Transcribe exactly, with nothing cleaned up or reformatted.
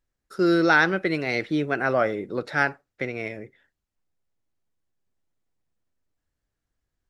คือร้านมันเป็นยังไงพี่มันอร่อยรสชาติเป็นยังไงเอ่ย